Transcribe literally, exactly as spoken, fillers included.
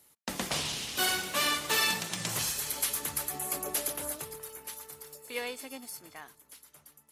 비오에이 세계뉴스입니다.